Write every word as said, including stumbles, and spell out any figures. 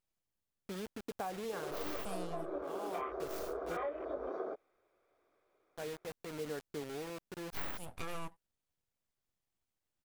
que tá alinhado. Nossa. Aí eu quero ser melhor que o outro.